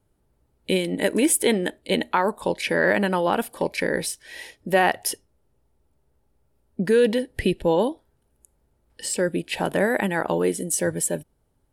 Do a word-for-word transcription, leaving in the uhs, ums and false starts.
in, at least in, in our culture and in a lot of cultures, that good people serve each other and are always in service of